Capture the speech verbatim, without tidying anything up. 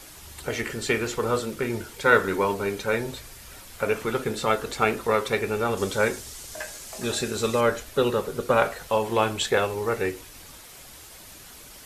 As you can see, this one hasn't been terribly well maintained, and if we look inside the tank where I've taken an element out, you'll see there's a large build-up at the back of limescale already.